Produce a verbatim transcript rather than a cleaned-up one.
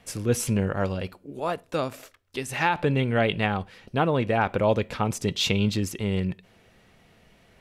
the listener are like, what the f is happening right now? Not only that, but all the constant changes in